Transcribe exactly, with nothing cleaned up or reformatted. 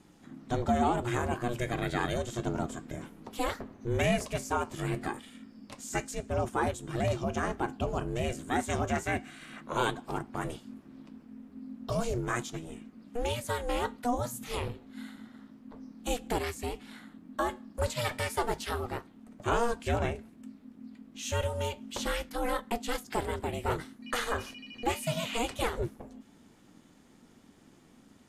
तुम कोई और भयानक गलती करने जा रहे हो जिसे तुम रोक सकते हो। क्या? मेज के साथ रहकर सेक्सी पिलो फाइट्स भले ही हो जाएं, पर तुम और मेज वैसे हो जैसे आग और पानी, कोई मैच नहीं है। मेज और मैं अब दोस्त हैं एक तरह से, और मुझे लगता है सब अच्छा होगा। हाँ, क्यों नहीं? शुरू में शायद थोड़ा एडजस्ट करना पड़ेगा। हाँ, वैसे ये है क्या?